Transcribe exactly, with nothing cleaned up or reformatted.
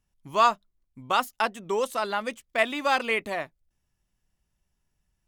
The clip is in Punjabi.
ਵਾਹ! ਬੱਸ ਅੱਜ ਦੋ ਸਾਲਾਂ ਵਿੱਚ ਪਹਿਲੀ ਵਾਰ ਲੇਟ ਹੈ।